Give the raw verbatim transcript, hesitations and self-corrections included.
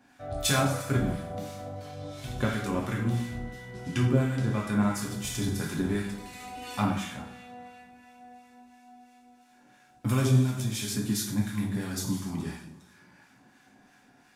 Část první. Kapitola první. Duben devatenáct set čtyřicet devět. Anežka. Vležím na břiše se tiskne k měkké lesní půdě.